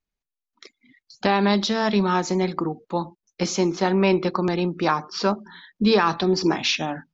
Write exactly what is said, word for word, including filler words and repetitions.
Damage rimase nel gruppo, essenzialmente come rimpiazzo di Atom Smasher.